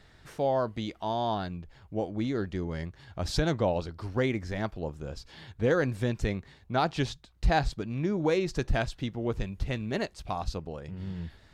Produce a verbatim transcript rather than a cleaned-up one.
far beyond what we are doing. Uh, Senegal is a great example of this. They're inventing not just tests, but new ways to test people within ten minutes, possibly. Mm.